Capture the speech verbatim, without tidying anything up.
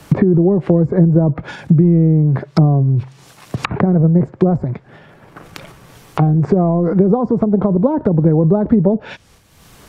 to the workforce ends up being um, kind of a mixed blessing. And so there's also something called the Black Double Day, where black people